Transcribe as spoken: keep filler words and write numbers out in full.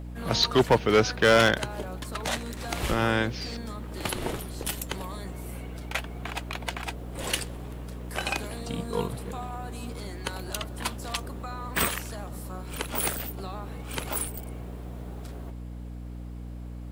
A scooper for this guy. Nice.